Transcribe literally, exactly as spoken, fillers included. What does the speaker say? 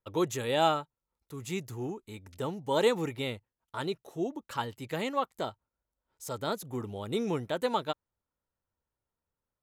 आगो जया, तुजी धूव एकदम बरें भुरगें आनी खूब खालतीकायेन वागता. सदांच गूड मॉर्निंग म्हणटा तें म्हाका.